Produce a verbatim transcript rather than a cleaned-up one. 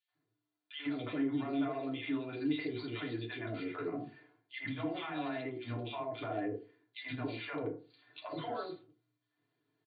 You know, somebody who runs out on the field, in this case, was trying to get two hundred for them. You don't highlight it, you don't talk about it, you don't show it. Of course,